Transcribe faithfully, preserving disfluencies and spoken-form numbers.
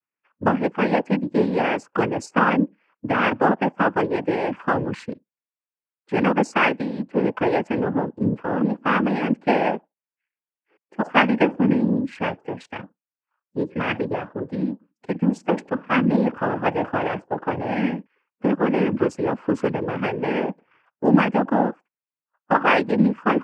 فقایت دیگری از افغانستان در باب فواید خاموشی. جناب سعدی توی حکایت نهم اینطور می‌فرمایند که تو خرید خونه شک داشتم. یک مرد یهودی که دوست داشت تو همه کارها دخالت بکنه به قول وزیر فضول محله اومد و گفت آقا اگه می‌خوای